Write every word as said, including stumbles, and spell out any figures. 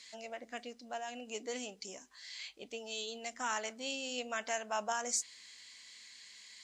මගේ වැඩ කටයුතු බලාගෙන ගෙදර හිටියා. ඉතින් ඒ ඉන්න කාලෙදී මට අර බබාලේ